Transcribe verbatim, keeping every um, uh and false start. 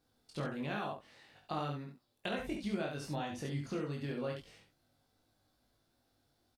starting out. Um, and I think you have this mindset. You clearly do. Like,